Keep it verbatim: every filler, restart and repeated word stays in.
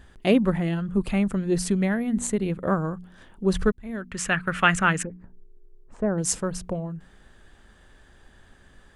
Abraham, who came from the Sumerian city of Ur, was prepared to sacrifice Isaac, Sarah's firstborn.